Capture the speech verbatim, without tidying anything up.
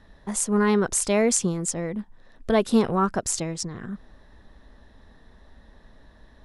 Yes, when I am upstairs, he answered. But I can't walk upstairs now.